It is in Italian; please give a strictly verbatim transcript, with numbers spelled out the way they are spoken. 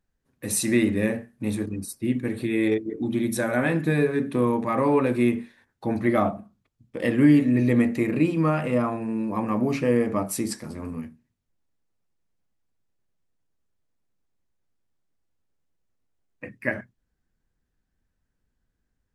E si vede nei suoi testi perché utilizza veramente, ho detto, parole che complicate. E lui le le mette in rima e ha, un- ha una voce pazzesca, secondo me. Ok.